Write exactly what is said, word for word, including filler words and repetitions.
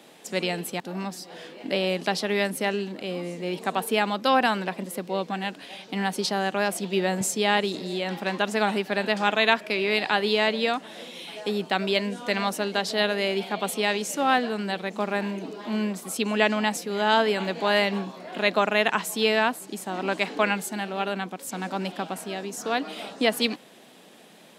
experiencia. Tuvimos eh, el taller vivencial eh, de discapacidad motora, donde la gente se pudo poner en una silla de ruedas y vivenciar y, y enfrentarse con las diferentes barreras que viven a diario. Y también tenemos el taller de discapacidad visual, donde recorren, un, simulan una ciudad y donde pueden recorrer a ciegas y saber lo que es ponerse en el lugar de una persona con discapacidad visual. Y así